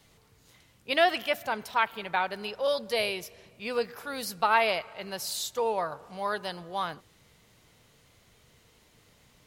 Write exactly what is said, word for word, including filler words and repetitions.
You know the gift I'm talking about? In the old days, you would cruise by it in the store more than once.